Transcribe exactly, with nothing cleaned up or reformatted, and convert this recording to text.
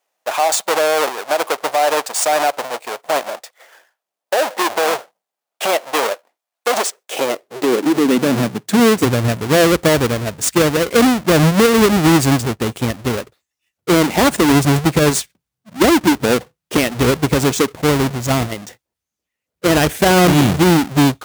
the hospital or your medical provider to sign up and make your appointment. Old people can't do it. They just can't do it. Either they don't have the tools, they don't have the wherewithal, they don't have the skill. There are a million reasons that they can't do it. And half the reason is because young people can't do it because they're so poorly designed. And I found mm. the, the